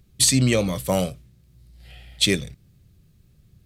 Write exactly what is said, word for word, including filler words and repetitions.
You see me on my phone, chilling.